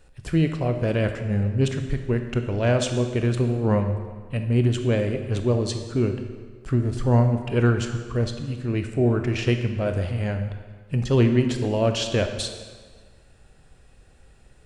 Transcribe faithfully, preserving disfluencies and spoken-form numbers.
At three o'clock that afternoon, Mister Pickwick took a last look at his little room and made his way, as well as he could, through the throng of debtors who pressed eagerly forward to shake him by the hand, until he reached the lodge steps.